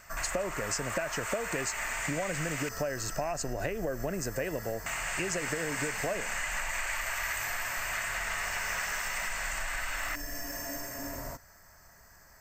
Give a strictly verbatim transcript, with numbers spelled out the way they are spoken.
focus, and if that's your focus, you want as many good players as possible. Hayward, when he's available, is a very good player.